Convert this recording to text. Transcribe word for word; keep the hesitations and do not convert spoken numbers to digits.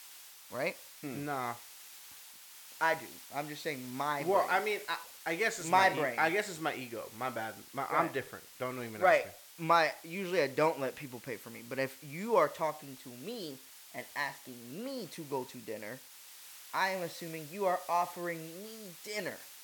Right? Hmm. Nah. I do. I'm just saying my well, brain. Well, I mean, I, I guess it's my, my brain. E- I guess it's my ego. My bad. My, right. I'm different. Don't even ask right. me. My usually I don't let people pay for me, but if you are talking to me and asking me to go to dinner, I am assuming you are offering me dinner.